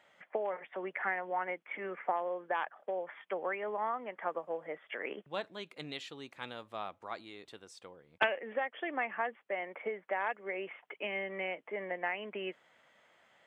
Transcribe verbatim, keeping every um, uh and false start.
four, so we kind of wanted to follow that whole story along and tell the whole history. What, like, initially kind of uh, brought you to the story? Uh, it was actually my husband. His dad raced in it in the nineties.